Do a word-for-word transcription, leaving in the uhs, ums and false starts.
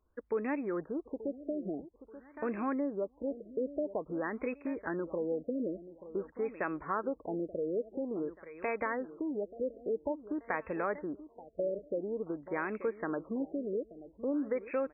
पुनर्योजी चिकित्सा हैं। उन्होंने यकृत ऊतक अभियांत्रिकी अनुप्रयोगों में इसके संभावित अनुप्रयोग के लिए पैदाइशी यकृत ऊतक की पैथोलॉजी और शरीर विज्ञान को समझने के लिए इन विट्रो